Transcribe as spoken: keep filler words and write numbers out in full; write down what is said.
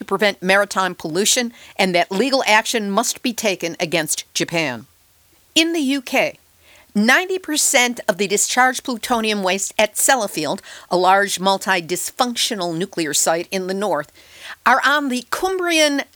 to prevent maritime pollution and that legal action must be taken against Japan. In the U K, ninety percent of the discharged plutonium waste at Sellafield, a large multi-dysfunctional nuclear site in the north, are on the Cumbrian